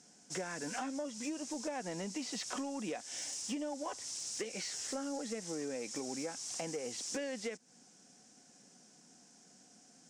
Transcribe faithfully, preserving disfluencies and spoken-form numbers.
garden, our most beautiful garden, and this is Claudia. You know what? There is flowers everywhere, Claudia, and there is birds everywhere.